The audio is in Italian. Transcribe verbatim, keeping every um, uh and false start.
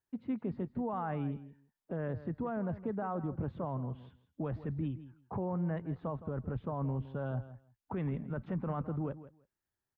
che se tu hai, eh, se tu hai una scheda audio Presonus U S B con il software Presonus, eh, quindi la centonovantadue